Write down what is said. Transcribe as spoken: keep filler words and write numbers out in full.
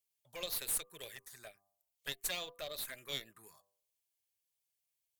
କେବଳ ଶେଷକୁ ରହିଥିଲା ପେଚା ଓ ତାର ସାଙ୍ଗ ଏଣ୍ଡୁଅ।